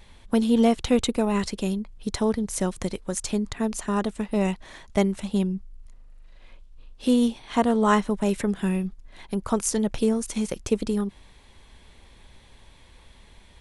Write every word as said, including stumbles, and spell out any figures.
When he left her to go out again, he told himself that it was ten times harder for her than for him. He had a life away from home, and constant appeals to his activity on